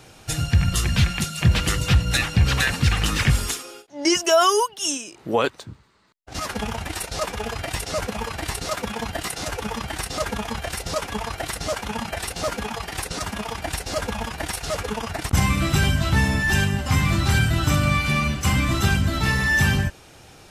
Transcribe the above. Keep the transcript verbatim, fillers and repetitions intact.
Disco-okey. What?